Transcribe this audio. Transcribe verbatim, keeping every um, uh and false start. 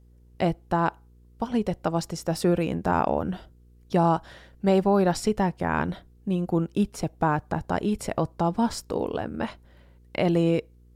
että valitettavasti sitä syrjintää on. Ja me ei voida sitäkään niin kuin itse päättää tai itse ottaa vastuullemme. Eli